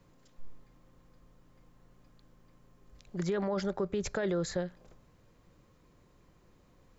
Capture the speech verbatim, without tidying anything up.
где можно купить колеса